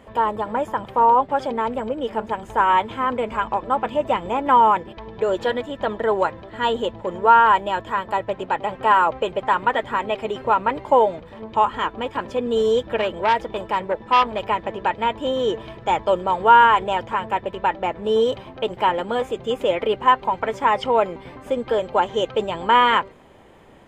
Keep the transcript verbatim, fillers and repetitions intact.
ศาลยังไม่สั่งฟ้องเพราะฉะนั้นยังไม่มีคำสั่งศาลห้ามเดินทางออกนอกประเทศอย่างแน่นอนโดยเจ้าหน้าที่ตำรวจให้เหตุผลว่าแนวทางการปฏิบัติดังกล่าวเป็นไปตามมาตรฐานในคดีความมั่นคงเพราะหากไม่ทำเช่นนี้เกรงว่าจะเป็นการบกพร่องในการปฏิบัติหน้าที่แต่ตนมองว่าแนวทางการปฏิบัติแบบนี้เป็นการละเมิดสิทธิเสรีภาพของประชาชนซึ่งเกินกว่าเหตุเป็นอย่างมาก